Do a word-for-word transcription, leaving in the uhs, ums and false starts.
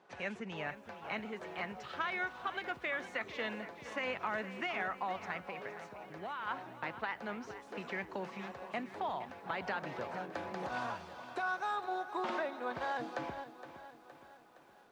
Tanzania, and his entire public affairs section say are their all-time favorites. Wa by Platinums, featuring Kofi, and Fall by Davido.